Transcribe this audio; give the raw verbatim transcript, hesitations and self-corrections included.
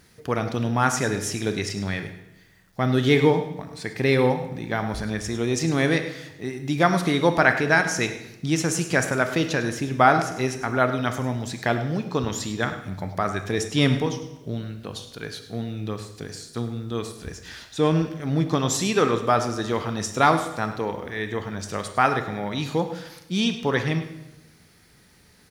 por antonomasia del siglo diecinueve. Cuando llegó, bueno, se creó, digamos, en el siglo diecinueve, eh, digamos que llegó para quedarse, y es así que hasta la fecha decir vals es hablar de una forma musical muy conocida, en compás de tres tiempos, un, dos, tres, un, dos, tres, un, dos, tres. Son muy conocidos los valses de Johann Strauss, tanto eh, Johann Strauss padre como hijo, y por ejemplo,